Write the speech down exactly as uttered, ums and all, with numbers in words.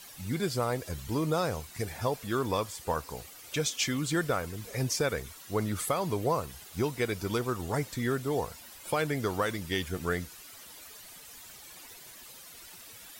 U Design at Blue Nile can help your love sparkle. Just choose your diamond and setting. When you found the one, you'll get it delivered right to your door. Finding the right engagement ring